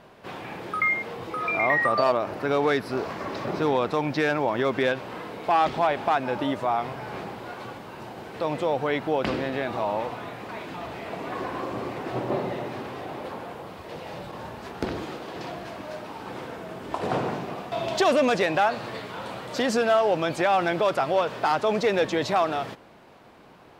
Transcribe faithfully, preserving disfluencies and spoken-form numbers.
好，找到了这个位置，是我中间往右边八块半的地方，动作挥过中间箭头。 就这么简单。其实呢，我们只要能够掌握打中箭的诀窍呢，